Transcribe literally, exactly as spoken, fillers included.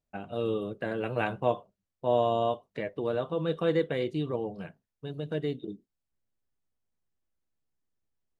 อ่ะเออแต่หลังๆพอพอแก่ตัวแล้วก็ไม่ค่อยได้ไปที่โรงอ่ะไม่ไม่ค่อยได้ดู